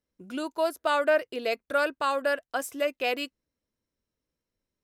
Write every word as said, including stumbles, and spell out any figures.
glucose powder Electral powder असले carry